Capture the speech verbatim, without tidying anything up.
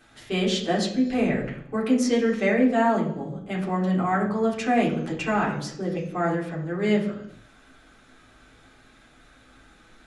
Fish thus prepared were considered very valuable and formed an article of trade with the tribes living farther from the river.